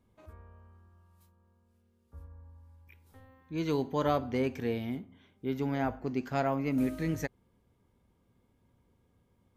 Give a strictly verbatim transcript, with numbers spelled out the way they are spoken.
ये जो ऊपर आप देख रहे हैं, ये जो मैं आपको दिखा रहा हूँ, ये मीटरिंग से